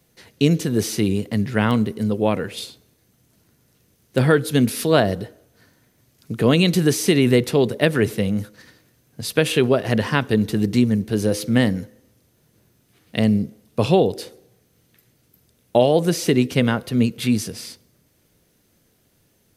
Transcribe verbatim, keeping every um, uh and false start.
into the sea and drowned in the waters. The herdsmen fled. Going into the city, they told everything, especially what had happened to the demon-possessed men. And behold, all the city came out to meet Jesus.